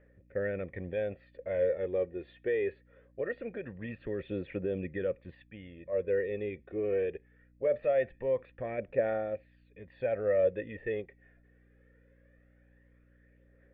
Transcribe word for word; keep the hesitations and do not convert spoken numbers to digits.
Corinne, I'm convinced. I, I love this space. What are some good resources for them to get up to speed? Are there any good websites, books, podcasts, et cetera that you think